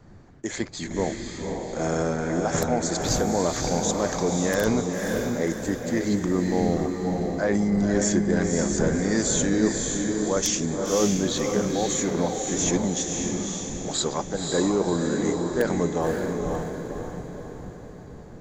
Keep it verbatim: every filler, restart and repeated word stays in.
Effectivement, euh, la France, et spécialement la France macronienne, a été terriblement alignée ces dernières années sur Washington, mais également sur l'antisionisme. On se rappelle d'ailleurs les termes d'un